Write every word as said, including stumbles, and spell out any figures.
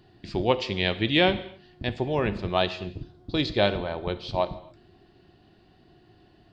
for watching our video, and for more information, please go to our website